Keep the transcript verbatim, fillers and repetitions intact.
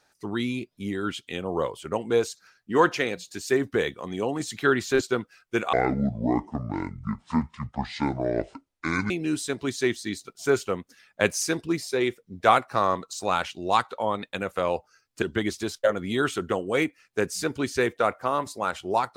three years in a row. So don't miss your chance to save big on the only security system that I would recommend. Get fifty percent off any new SimpliSafe system at simplisafe.com slash locked on NFL to the biggest discount of the year. So don't wait. That's simplisafe.com slash locked